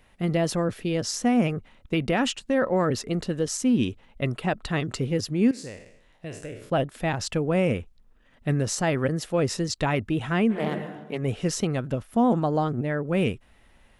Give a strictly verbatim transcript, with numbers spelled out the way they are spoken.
And as Orpheus sang, they dashed their oars into the sea and kept time to his music as they fled fast away. And the sirens' voices died behind them in the hissing of the foam along their way.